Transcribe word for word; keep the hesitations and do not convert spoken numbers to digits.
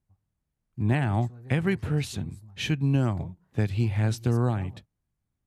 Now, every person should know that he has the right